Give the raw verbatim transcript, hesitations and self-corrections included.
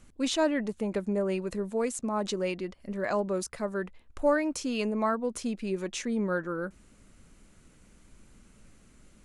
We shuddered to think of Millie, with her voice modulated and her elbows covered, pouring tea in the marble teepee of a tree murderer.